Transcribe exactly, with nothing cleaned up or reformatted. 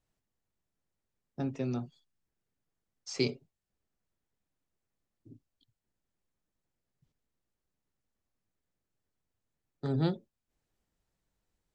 entiendo. Sí, ujú,